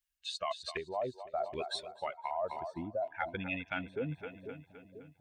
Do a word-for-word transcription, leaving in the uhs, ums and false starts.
starts to stabilise. That looks quite hard to see that happening anytime soon.